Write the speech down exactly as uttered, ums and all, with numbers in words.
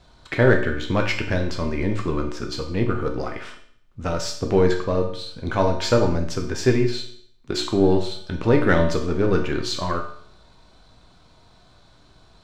Characters much depends on the influences of neighborhood life. Thus, the boys' clubs and college settlements of the cities, the schools and playgrounds of the villages are